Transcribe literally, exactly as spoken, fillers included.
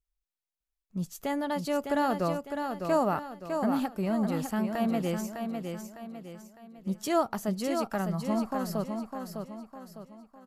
日天のラジオクラウド、今日はななひゃくよんじゅうさんかいめです。日曜朝じゅうじからの本放送。